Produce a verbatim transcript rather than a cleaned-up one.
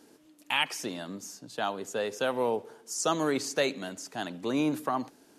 axioms, shall we say, several summary statements kind of gleaned from